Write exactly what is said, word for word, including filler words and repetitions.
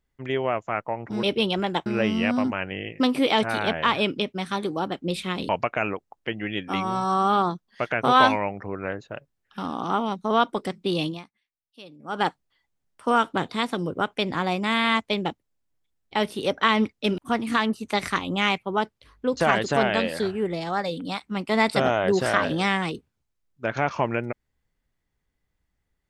ริวอะฝากกองทุนเอฟอย่างเงี้ยมันแบบอือะไรอย่างเงี้ยมประมาณนี้มันคือ ใช่ แอล ที เอฟ อาร์ เอ็ม เอฟ ไหมคะหรือว่าแบบไม่ใช่ขอประกันเป็นยูนิตอ๋อลิงก์ประกันเพราะว่า ทุกกองลงทุนเลยใช่อ๋อเพราะว่าปกติอย่างเงี้ยเห็นว่าแบบพวกแบบถ้าสมมุติว่าเป็นอะไรหน้าเป็นแบบ แอล ที เอฟ อาร์ เอ็ม ค่อนข้างที่จะขายง่ายเพราะว่าลูกใช่ค้าทุกคใช่นต้องซื้ออยู่แล้วอะไรอย่างเงี้ยมันก็น่าจะใช่แบบดูใช่ขายง่ายแต่ค่าคอมนั้น